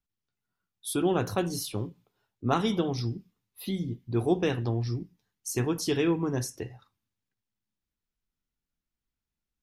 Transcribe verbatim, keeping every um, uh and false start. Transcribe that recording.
Selon la tradition, Marie d'Anjou, fille de Robert d'Anjou, s'est retirée au monastère.